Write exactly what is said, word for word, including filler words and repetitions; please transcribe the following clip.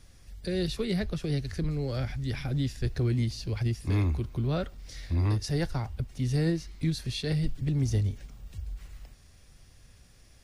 شويه هكا شويه هكا اكثر منه حديث كواليس وحديث كولوار. سيقع ابتزاز يوسف الشاهد بالميزانيه.